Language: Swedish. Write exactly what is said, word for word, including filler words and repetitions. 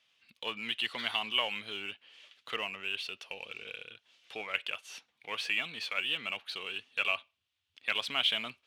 Och mycket kommer handla om hur coronaviruset har påverkat vår scen i Sverige, men också i hela, hela Smash-scenen.